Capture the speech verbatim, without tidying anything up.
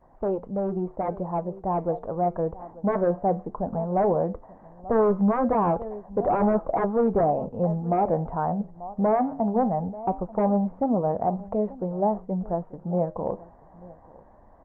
state may be said to have established a record never subsequently lowered, there is no doubt that almost every day in modern times, men and women are performing similar and scarcely less impressive miracles.